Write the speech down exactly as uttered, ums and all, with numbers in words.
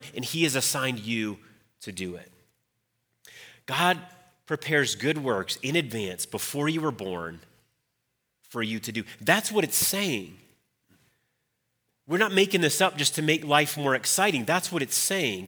and he has assigned you to do it. God prepares good works in advance before you were born for you to do. That's what it's saying. We're not making this up just to make life more exciting. That's what it's saying.